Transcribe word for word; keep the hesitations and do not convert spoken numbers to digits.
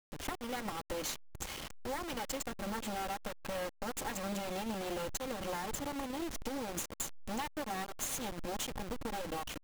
familia Mateș. Oamenii aceștia frumoși ne arată că poți ajunge în inimile celorlalți rămânând tu însuți, natural, simplu și cu bucurie de a fi.